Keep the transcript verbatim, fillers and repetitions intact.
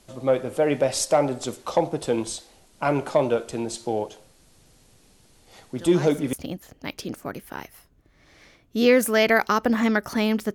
to promote the very best standards of competence and conduct in the sport. We July do hope you've... sixteenth, nineteen forty-five. Years later, Oppenheimer claimed that